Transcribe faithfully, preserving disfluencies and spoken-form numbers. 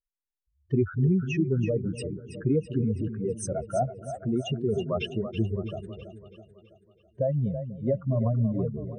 Тряхны чудом-водитель, крепкий мужик лет сорока, в клетчатой рубашке жизнерадостный. Та не, я к мамане еду.